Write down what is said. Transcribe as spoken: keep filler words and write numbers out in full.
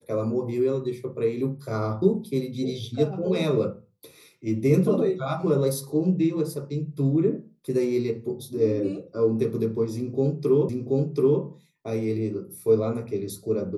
Ela morreu e ela deixou pra ele o carro que ele O dirigia com carro. ela. E dentro do Foi. carro ela escondeu essa pintura, que daí ele pos eh, Uhum. há um tempo depois encontrou encontrou, aí ele foi lá naqueles curador